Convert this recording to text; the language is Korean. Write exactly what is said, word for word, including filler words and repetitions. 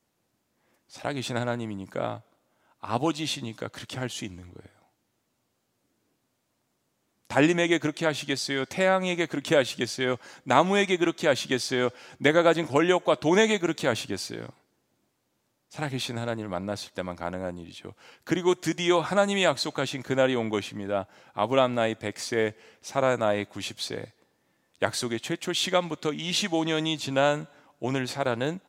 살아계신 하나님이니까, 아버지시니까 그렇게 할 수 있는 거예요. 달림에게 그렇게 하시겠어요? 태양에게 그렇게 하시겠어요? 나무에게 그렇게 하시겠어요? 내가 가진 권력과 돈에게 그렇게 하시겠어요? 살아계신 하나님을 만났을 때만 가능한 일이죠. 그리고 드디어 하나님이 약속하신 그날이 온 것입니다. 아브라함 나이 백 세, 사라 나이 구십 세. 약속의 최초 시간부터 이십오 년이 지난 오늘 사라는